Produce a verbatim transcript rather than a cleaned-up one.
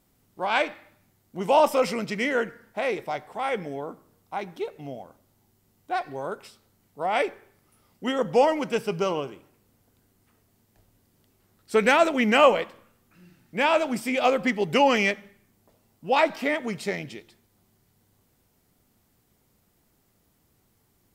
right? We've all social engineered, hey, if I cry more, I get more. That works, right? We were born with this ability. So now that we know it, now that we see other people doing it, why can't we change it?